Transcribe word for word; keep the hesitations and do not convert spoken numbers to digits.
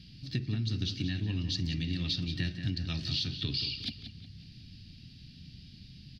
Té plans de destinar-ho a l'ensenyament i a la sanitat, entre d'altres sectors.